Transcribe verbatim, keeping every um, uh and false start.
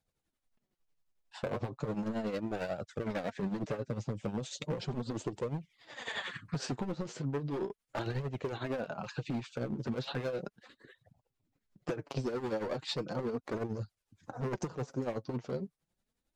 فأفكر إن أنا يا إما أتفرج على فيلمين تلاتة مثلًا في النُص أو أشوف مسلسل تاني، بس يكون مسلسل برضه على هادي كده حاجة على الخفيف فاهم، ما تبقاش حاجة تركيز أوي أو أكشن أوي أو الكلام ده، حاجة تخلص كده على طول فاهم؟